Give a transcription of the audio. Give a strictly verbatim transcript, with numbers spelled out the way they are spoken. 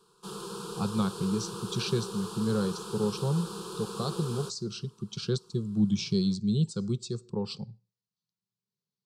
Однако, если путешественник умирает в прошлом, то как он мог совершить путешествие в будущее и изменить события в прошлом?